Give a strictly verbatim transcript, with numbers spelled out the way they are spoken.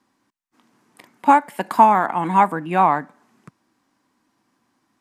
Park the car on Harvard Yard.